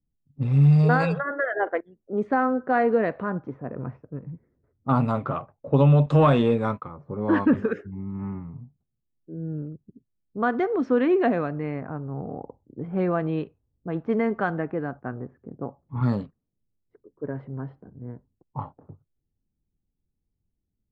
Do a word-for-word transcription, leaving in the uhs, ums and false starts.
えなん、え。なんならなんかに、さんかいぐらいパンチされましたね。あ、なんか、子供とはいえ、なんか、それは、うーん。うん。まあでもそれ以外はね、あの、平和に、まあいちねんかんだけだったんですけど、はい。暮らしましたね。あ、